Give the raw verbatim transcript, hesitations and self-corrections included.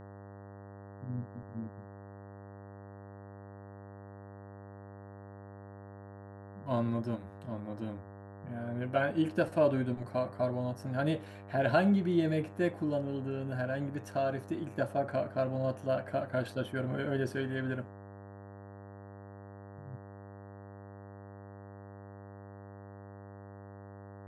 Anladım, anladım. Yani, ben ilk defa duydum bu ka karbonatın, hani, herhangi bir yemekte kullanıldığını, herhangi bir tarifte ilk defa ka karbonatla ka karşılaşıyorum. Ö öyle söyleyebilirim.